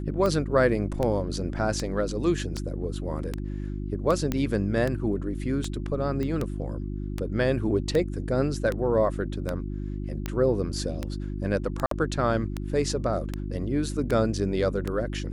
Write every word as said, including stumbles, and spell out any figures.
It wasn't writing poems and passing resolutions that was wanted. It wasn't even men who would refuse to put on the uniform, but men who would take the guns that were offered to them and drill themselves, and at the proper time face about and use the guns in the other direction.